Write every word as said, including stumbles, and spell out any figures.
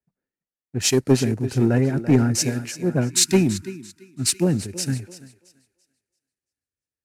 The ship is able to lay at the ice edge without steam, a splendid sail.